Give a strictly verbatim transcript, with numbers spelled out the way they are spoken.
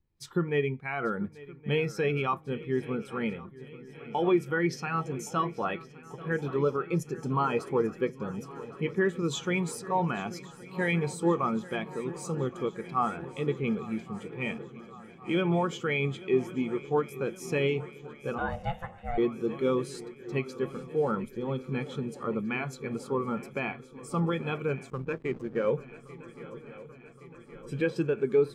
discriminating pattern. Many say he often appears when it's raining. Always very silent and stealth-like, prepared to deliver instant demise toward his victims, he appears with a strange skull mask, carrying a sword on his back that looks similar to a katana, indicating that he's from Japan. Even more strange is the reports that say that the ghost takes different forms. The only connections are the mask and the sword on its back. Some written evidence from decades ago suggested that the ghost